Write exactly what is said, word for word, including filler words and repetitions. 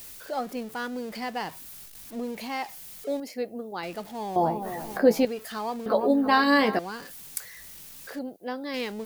คือเอาจริงป้ามึงแค่แบบมึงแค่อุ้มชีวิตมึงไว้ก็พอคือชีวิตเขาอะมึงก็อุ้มได้แต่ว่าคือแล้วไงอะมึง